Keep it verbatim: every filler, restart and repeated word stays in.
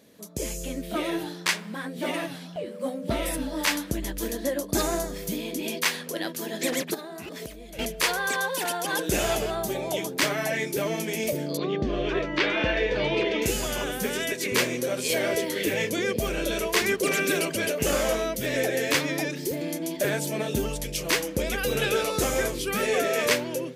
Back and forth, yeah. My lord, yeah. You gon' want yeah. some more when I put a little oomph in it. When I put a little oomph in it. Oh, I love it when you grind on me. When you put it right on me. All the faces that you make, all the sounds you create. When you put a little, when you put a little bit of oomph in it. That's when I lose control. When you put a little oomph in it.